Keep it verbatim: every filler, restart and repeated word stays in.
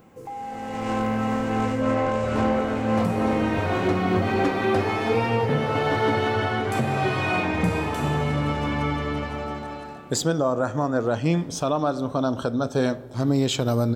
بسم الله الرحمن الرحیم. سلام عرض میکنم خدمت همه شنوندگان